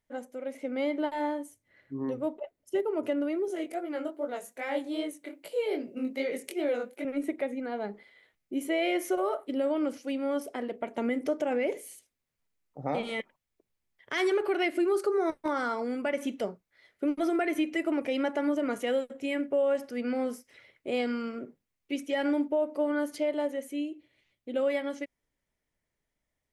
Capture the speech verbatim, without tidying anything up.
las Torres Gemelas. Ujú. Luego pensé como que anduvimos ahí caminando por las calles. Creo que ni te- es que de verdad que no hice casi nada. Hice eso y luego nos fuimos al departamento otra vez. Ajá. Eh, ah, ya me acordé, fuimos como a un barecito. Fuimos a un barecito y como que ahí matamos demasiado tiempo. Estuvimos em, pisteando un poco, unas chelas y así. Y luego ya nos fuimos.